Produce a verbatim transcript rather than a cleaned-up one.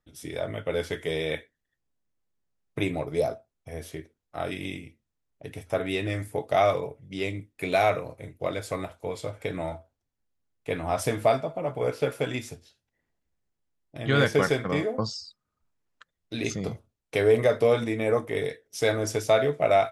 Publicidad me parece que es primordial. Es decir, hay, hay que estar bien enfocado, bien claro en cuáles son las cosas que nos, que nos hacen falta para poder ser felices. En Yo de ese acuerdo. sentido, Os- sí. listo. Que venga todo el dinero que sea necesario para